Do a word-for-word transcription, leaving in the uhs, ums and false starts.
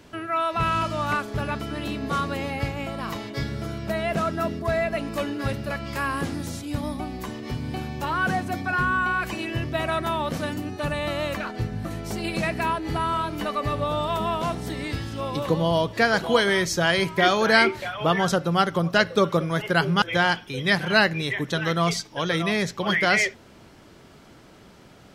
Robado hasta la primavera, pero no pueden con nuestra canción. Parece frágil, pero no se entrega. Sigue cantando como vos y yo. Y como cada jueves a esta hora vamos a tomar contacto con nuestras matas. Inés Ragni escuchándonos. Hola Inés, ¿cómo estás?